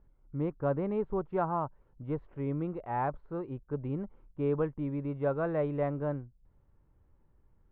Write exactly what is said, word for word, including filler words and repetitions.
में कदें नेईं सोचेआ हा जे स्ट्रीमिंग ऐप्स इक दिन केबल टीवी दी जगह लेई लैङन।